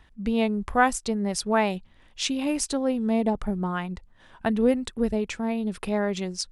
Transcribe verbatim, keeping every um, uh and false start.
Being pressed in this way, she hastily made up her mind, and went with a train of carriages